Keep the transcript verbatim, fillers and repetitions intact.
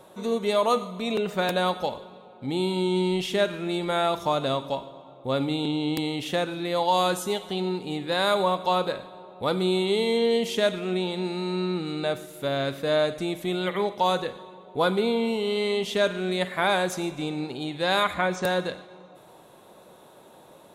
برب الفلق من شر ما خلق ومن شر غاسق إذا وقب ومن شر النفاثات في العقد ومن شر حاسد إذا حسد.